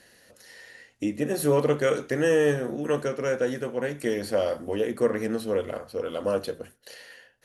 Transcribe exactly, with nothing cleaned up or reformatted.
Y tiene su otro que, tiene uno que otro detallito por ahí que, o sea, voy a ir corrigiendo sobre la, sobre la marcha, pues.